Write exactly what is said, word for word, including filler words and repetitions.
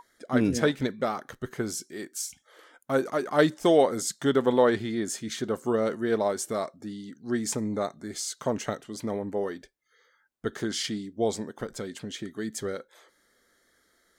I'm yeah. taking it back because it's. I, I, I thought, as good of a lawyer he is, he should have re- realised that the reason that this contract was null and void because she wasn't the correct age when she agreed to it.